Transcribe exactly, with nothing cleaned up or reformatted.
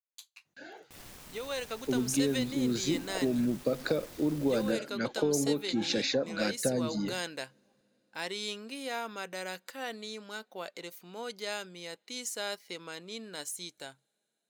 Ubugenzuzi ku mupaka w'u Rwanda na Kongo Kinshasa bwatangiye. Aliingia madarakani mwaka wa elfu moja mia tisa themanini na sita.